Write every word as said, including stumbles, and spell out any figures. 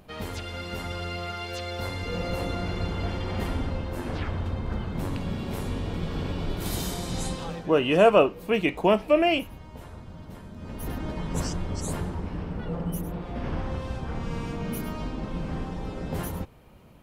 Wait, you have a freaking quest for me?